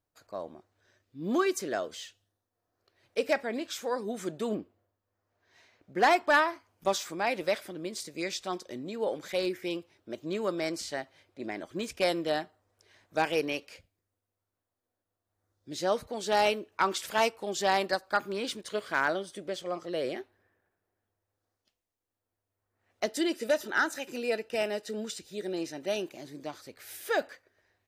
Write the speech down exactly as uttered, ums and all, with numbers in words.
gekomen. Moeiteloos. Ik heb er niks voor hoeven doen. Blijkbaar was voor mij de weg van de minste weerstand een nieuwe omgeving met nieuwe mensen die mij nog niet kenden, waarin ik mezelf kon zijn, angstvrij kon zijn. Dat kan ik niet eens meer terughalen, dat is natuurlijk best wel lang geleden. En toen ik de wet van aantrekking leerde kennen, toen moest ik hier ineens aan denken. En toen dacht ik, fuck,